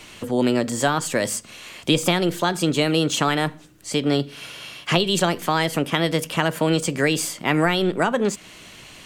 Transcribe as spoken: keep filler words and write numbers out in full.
warming are disastrous. The astounding floods in Germany and China, Sydney, Hades-like fires from Canada to California to Greece, and rain rather than